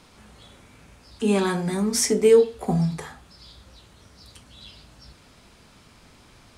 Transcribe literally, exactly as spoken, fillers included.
e ela não se deu conta.